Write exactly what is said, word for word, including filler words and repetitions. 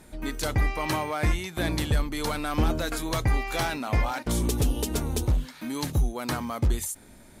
Nitakupa mawaidha niliambiwa na madha jua kukaa na watu. Miuku wana mabesi